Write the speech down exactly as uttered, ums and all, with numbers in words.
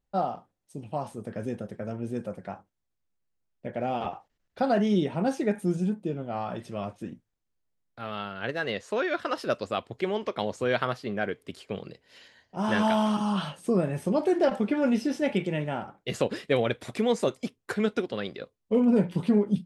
が、そのファーストとかゼータとかダブルゼータとか。だから、かなり話が通じるっていうのが一番熱い。ああ、あれだね。そういう話だとさ、ポケモンとかもそういう話になるって聞くもんね。なんか、ああ、そうだね。その点ではポケモン履修しなきゃいけないな。え、そう。でも俺ポケモンさ、一回もやったことないんだよ。俺もね、ポケモン一